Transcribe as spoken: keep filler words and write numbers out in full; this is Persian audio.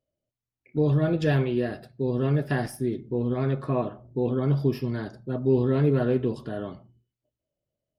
بحران جمعیت، بحران تحصیل، بحران کار، بحران خشونت و بحرانی برای دختران.